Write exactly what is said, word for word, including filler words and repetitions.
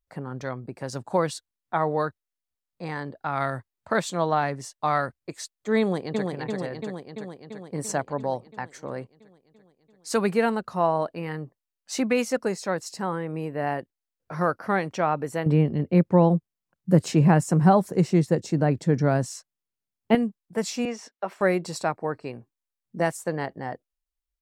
conundrum because, of course, our work and our personal lives are extremely interconnected, inseparable, actually. So we get on the call, and she basically starts telling me that her current job is ending in April, that she has some health issues that she'd like to address, and that she's afraid to stop working. That's the net net.